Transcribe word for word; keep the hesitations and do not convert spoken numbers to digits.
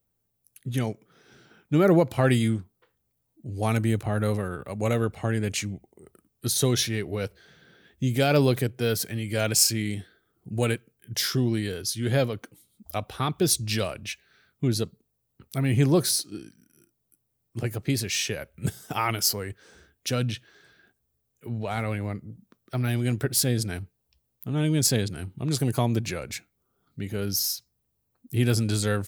you know, no matter what party you want to be a part of or whatever party that you associate with, you got to look at this and you got to see what it truly is. You have a, a pompous judge who's a, I mean, he looks like a piece of shit, honestly. Judge, I don't even want, I'm not even going to say his name. I'm not even going to say his name. I'm just going to call him the judge because he doesn't deserve